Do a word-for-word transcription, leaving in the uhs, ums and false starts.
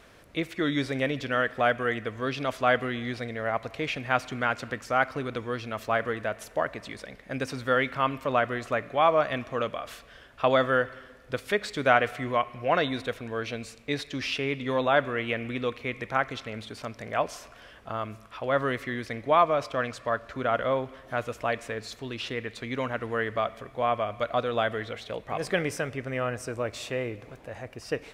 If you're using any generic library, the version of library you're using in your application has to match up exactly with the version of library that Spark is using. And this is very common for libraries like Guava and Protobuf. However, the fix to that, if you want to use different versions, is to shade your library and relocate the package names to something else. Um, however, if you're using Guava, starting Spark two point oh, as the slide says, it's fully shaded, so you don't have to worry about for Guava, but other libraries are still problems. There's going to be some people in the audience that like shade. What the heck is shade?